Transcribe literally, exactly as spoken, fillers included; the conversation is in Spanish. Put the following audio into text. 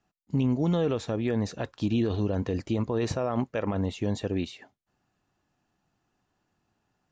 Ninguno de los aviones adquiridos durante el tiempo de Saddam permaneció en servicio.